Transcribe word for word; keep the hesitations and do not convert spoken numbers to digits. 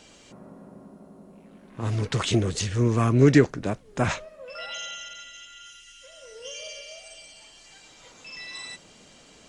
あの時の自分は無力だった。